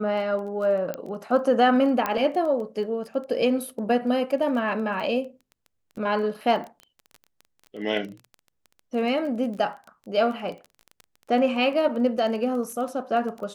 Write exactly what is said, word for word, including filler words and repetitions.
ما و... وتحط ده من ده على ده وت... وتحط ايه نص كوباية مية كده مع مع ايه مع الخل. تمام. تمام. دي الدقة، دي اول حاجة. تاني حاجة بنبدأ نجهز الصلصة بتاعة الكشري.